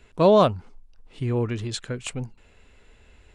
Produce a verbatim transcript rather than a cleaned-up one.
"Go on," he ordered his coachman.